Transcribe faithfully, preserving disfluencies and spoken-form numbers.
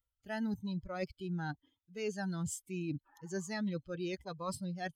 trenutnim projektima vezanosti za zemlju porijekla Bosnu i